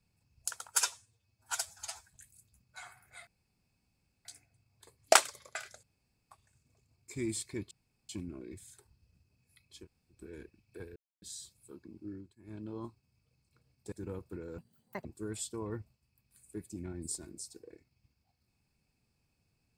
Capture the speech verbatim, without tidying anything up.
Case kitchen knife. Check that ass fucking grooved handle. Picked it up at a thrift store, fifty-nine cents today.